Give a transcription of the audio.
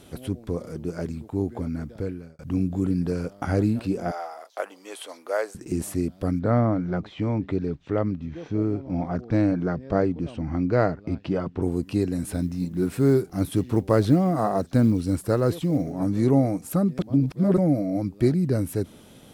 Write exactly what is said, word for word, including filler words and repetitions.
soupe de haricots qu'on appelle Dungurinda Hari, qui a allumé son gaz, et c'est pendant l'action que les flammes du feu ont atteint la paille de son hangar et qui a provoqué l'incendie. Le feu, en se propageant, a atteint nos installations. Environ cent personnes ont péri dans cette